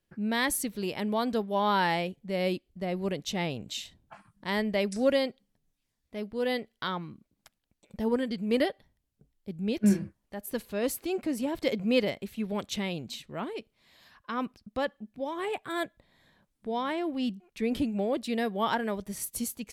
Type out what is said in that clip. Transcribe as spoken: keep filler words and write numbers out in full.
massively and wonder why they they wouldn't change, and they wouldn't they wouldn't um they wouldn't admit it. Admit mm. that's the first thing, because you have to admit it if you want change, right? Um, but why aren't why are we drinking more? Do you know why? I don't know what the statistics